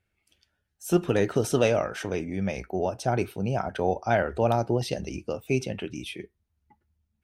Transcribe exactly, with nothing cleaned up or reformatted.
斯普雷克斯维尔是位于美国加利福尼亚州埃尔多拉多县的一个非建制地区。